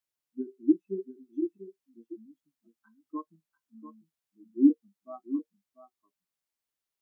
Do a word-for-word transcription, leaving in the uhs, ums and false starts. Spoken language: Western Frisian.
De polysje onderzoekje de de mensen van aankotten, aankotten, de dier van twa hulp en twa kotten.